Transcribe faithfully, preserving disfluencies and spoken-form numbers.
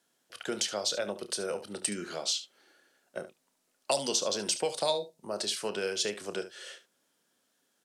op het kunstgras en op het, uh, op het natuurgras. Uh, anders als in de sporthal, maar het is voor de, zeker voor de